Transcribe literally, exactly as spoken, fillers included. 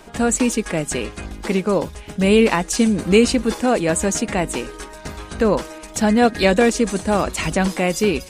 시부터 세 시까지, 그리고 매일 아침 네 시부터 여섯 시까지, 또 저녁 여덟 시부터 자정까지